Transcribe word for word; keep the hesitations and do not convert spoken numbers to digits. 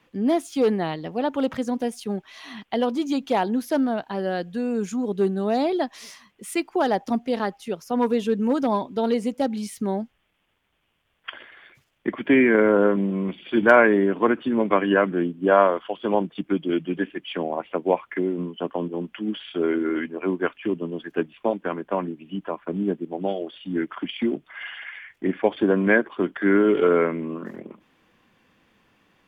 national. Voilà pour les présentations. Alors Didier Carl, nous sommes à deux jours de Noël. C'est quoi la température, sans mauvais jeu de mots, dans, dans les établissements? Écoutez, euh, cela est relativement variable. Il y a forcément un petit peu de, de déception, à savoir que nous attendions tous euh, une réouverture de nos établissements permettant les visites en famille à des moments aussi euh, cruciaux. Et force est d'admettre que euh,